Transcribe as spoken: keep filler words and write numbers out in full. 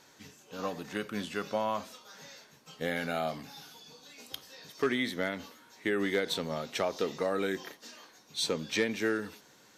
let all the drippings drip off, and um, it's pretty easy, man. Here we got some uh, chopped up garlic, some ginger,